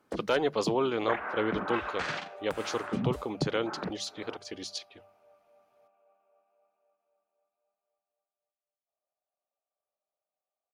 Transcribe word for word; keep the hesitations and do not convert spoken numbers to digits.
Испытания позволили нам проверить только, я подчеркиваю, только материально-технические характеристики.